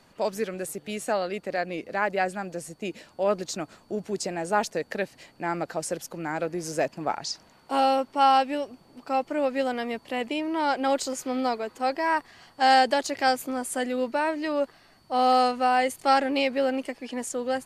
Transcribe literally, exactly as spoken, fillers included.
Obzirom da si pisala literarni rad, ja znam da si ti odlično upućena zašto je krv nama kao srpskom narodu izuzetno važna. Uh, pa bil, kao prvo bilo nam je predivno, naučili smo mnogo toga, uh, dočekali smo nas sa ljubavlju, ovaj, stvarno nije bilo nikakvih nesuglas,